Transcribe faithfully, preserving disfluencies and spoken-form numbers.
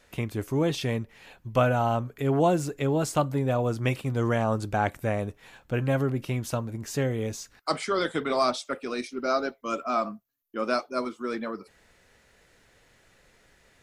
came to fruition. But um, it was it was something that was making the rounds back then, but it never became something serious. I'm sure there could have been a lot of speculation about it, but um, you know that that was really never the